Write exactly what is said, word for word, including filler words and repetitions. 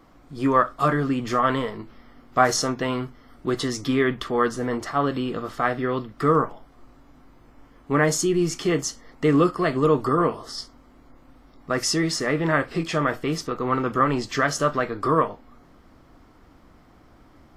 you are utterly drawn in by something which is geared towards the mentality of a five-year-old girl. When I see these kids, they look like little girls. Like seriously, I even had a picture on my Facebook of one of the bronies dressed up like a girl.